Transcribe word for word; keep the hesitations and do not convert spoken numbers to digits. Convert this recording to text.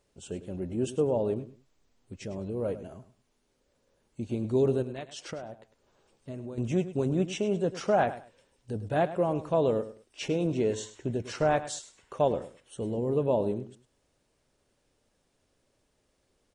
So you can reduce the volume, which I'm going to do right now. You can go to the next track, and when you, when you change the track, the background color changes to the track's color. So lower the volume.